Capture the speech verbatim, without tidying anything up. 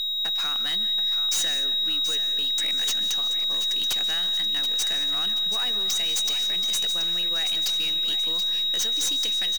apartment, so we would be pretty much on top of each other and know what's going on. What I will say is different is that when we were interviewing people, there's obviously different